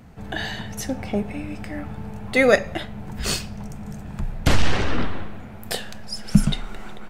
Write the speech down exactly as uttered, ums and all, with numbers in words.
It's okay, baby girl. Do it. So stupid.